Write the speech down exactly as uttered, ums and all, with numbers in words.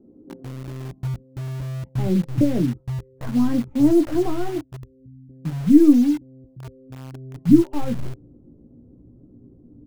Hey, Tim. Come on, Tim, come on. You, you are